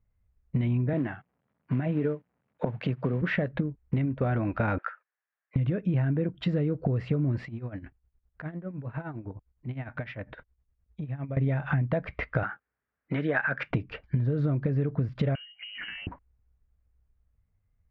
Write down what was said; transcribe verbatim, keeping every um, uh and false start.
neyingana mayiro obukiikuro bushatu n'emitwaro nkaaga. Niryo ihamba erikukizayo kwosya omu nsi yoona kandi omu buhango n'eya kashatu. Ihamba rya Antarctica n'erya Arctic nizo zonka ezirikuzikira.